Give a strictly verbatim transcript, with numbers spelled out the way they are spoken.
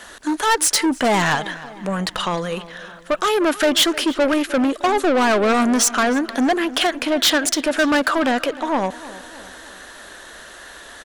"Now that's too bad," mourned Polly, "for I am afraid she'll keep away from me all the while we're on this island, and then I can't get a chance to give her my kodak at all."